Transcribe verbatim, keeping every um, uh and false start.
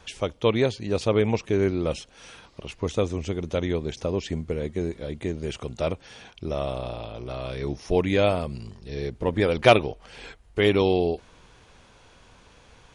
factorias, y ya sabemos que las respuestas de un secretario de Estado siempre hay que hay que descontar la, la euforia eh, propia del cargo, pero